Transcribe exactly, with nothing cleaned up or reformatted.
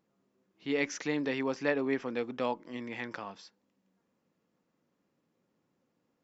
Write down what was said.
he exclaimed that he was led away from the dock in handcuffs